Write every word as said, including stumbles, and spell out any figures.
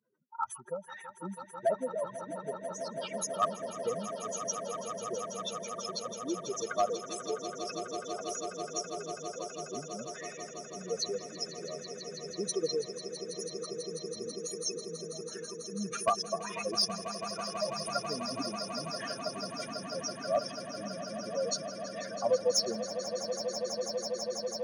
Afrika und leitet auch die bis zum Schluss dran, denn ich jetzt gerade unfassbar heiß aber trotzdem